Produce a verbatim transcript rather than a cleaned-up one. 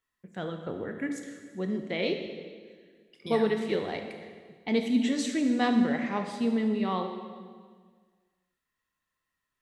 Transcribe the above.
fellow coworkers, wouldn't they? What would Yeah. it feel like? And if you just remember how human we all